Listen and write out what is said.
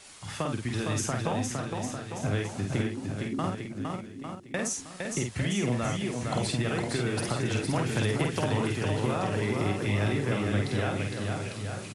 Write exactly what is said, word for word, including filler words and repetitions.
enfin depuis les années cinquante, avec des techniques S, et puis on a considéré que stratégiquement il fallait étendre les territoires et, et, et aller vers le maquillage.